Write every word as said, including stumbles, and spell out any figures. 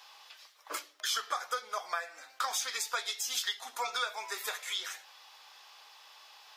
Je pardonne Norman. Quand je fais des spaghettis, je les coupe en deux avant de les faire cuire.